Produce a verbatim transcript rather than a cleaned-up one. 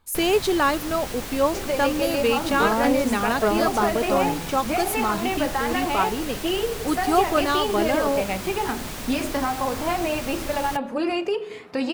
સેજ લાઈવનો ઉપયોગ તમને વેચાણ અને નાણાકીય બાબતોની ચોક્કસ માહિતી પૂરી પાડીને ઉદ્યોગોના વલણો इस तरह का होता है। मैं बीच पे लगाना भूल गई थी तो ये